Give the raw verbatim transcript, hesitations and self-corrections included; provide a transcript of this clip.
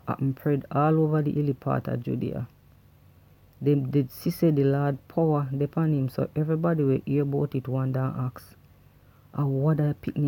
happened spread all over the hilly part of Judea. Them did see say the Lord power upon him, so everybody will hear about it one day ask, "Ah, what a picnic